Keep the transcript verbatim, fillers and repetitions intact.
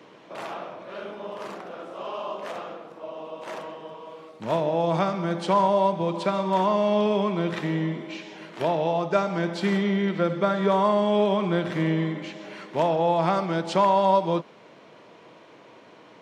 با همه تاب و توان خویش، با دم تیغ بیان خویش، با همه تاب و